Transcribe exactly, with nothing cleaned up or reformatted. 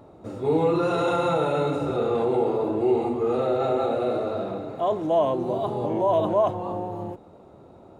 Allah Allah Allah Allah.